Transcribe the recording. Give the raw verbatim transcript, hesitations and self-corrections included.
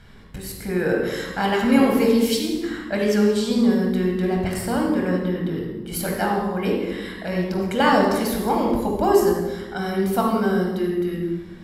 Puisque à l'armée, on vérifie les origines de, de la personne, de, de, de, du soldat enrôlé. Et donc là, très souvent, on propose une forme de, de